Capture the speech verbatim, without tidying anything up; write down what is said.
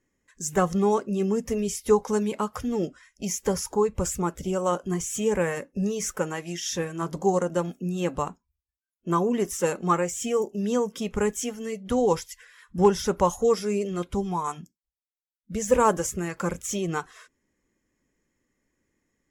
с давно немытыми стеклами окну и с тоской посмотрела на серое, низко нависшее над городом небо. На улице моросил мелкий противный дождь, больше похожий на туман. Безрадостная картина.